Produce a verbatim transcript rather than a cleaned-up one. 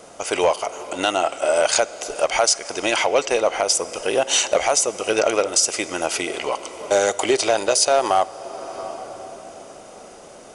في الواقع ان انا اخذت ابحاث اكاديميه حولتها الى ابحاث تطبيقيه، الابحاث التطبيقيه دي اقدر ان استفيد منها في الواقع. كليه الهندسه مع